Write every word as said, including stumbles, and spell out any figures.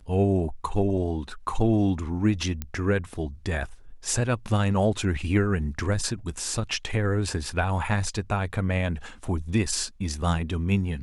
O cold, cold, rigid, dreadful death, set up thine altar here, and dress it with such terrors as thou hast at thy command, for this is thy dominion.